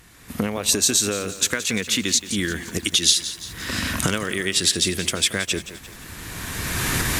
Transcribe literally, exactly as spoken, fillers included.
Now watch this. This is uh, scratching a cheetah's ear. It itches. I know her ear itches because he's been trying to scratch it.